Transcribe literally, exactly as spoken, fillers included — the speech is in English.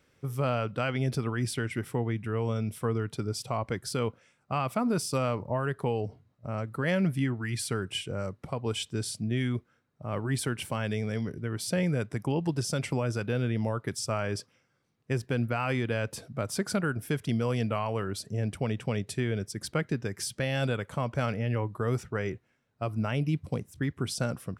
of uh, diving into the research before we drill in further to this topic. So uh, I found this uh, article, uh, Grand View Research uh, published this new uh, research finding. They were, they were saying that the global decentralized identity market size has been valued at about six hundred fifty million dollars in twenty twenty-two, and it's expected to expand at a compound annual growth rate of ninety point three percent from